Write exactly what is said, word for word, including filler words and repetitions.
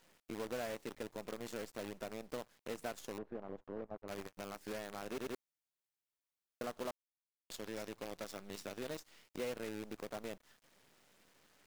y volver a decir que el compromiso de este ayuntamiento es dar solución a los problemas de la vivienda en la ciudad de Madrid, la colaboración y con otras administraciones, y ahí reivindico también